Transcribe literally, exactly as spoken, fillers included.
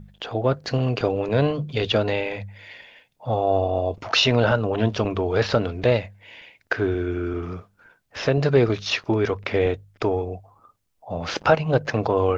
저 같은 경우는 예전에 어, 복싱을 한 오 년 정도 했었는데 그 샌드백을 치고 이렇게 또 어, 스파링 같은 걸